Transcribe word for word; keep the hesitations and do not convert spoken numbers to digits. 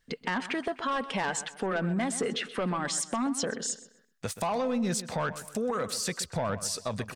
after the podcast for a message from our sponsors. The following is part four of six parts of the